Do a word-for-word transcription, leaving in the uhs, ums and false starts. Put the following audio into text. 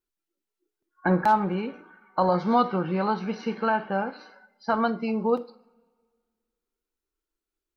En canvi, a les motos i a les bicicletes s'ha mantingut